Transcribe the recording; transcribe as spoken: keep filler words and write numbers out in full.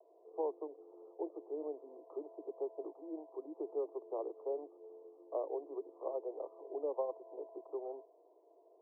Forschung und zu Themen wie künstliche Technologien, politische und soziale Trends äh, und über die Frage nach unerwarteten Entwicklungen